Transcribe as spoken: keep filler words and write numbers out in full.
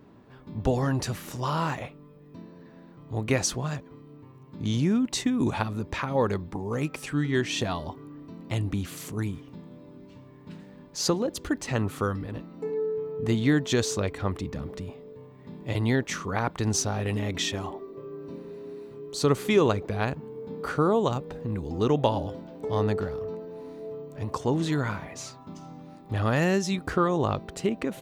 born to fly. Well, guess what? You too have the power to break through your shell and be free. So let's pretend for a minute that you're just like Humpty Dumpty and you're trapped inside an eggshell. So to feel like that, curl up into a little ball on the ground and close your eyes. Now, as you curl up, take a